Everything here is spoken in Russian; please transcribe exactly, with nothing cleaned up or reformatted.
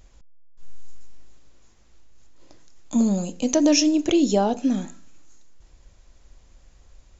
ой это даже неприятно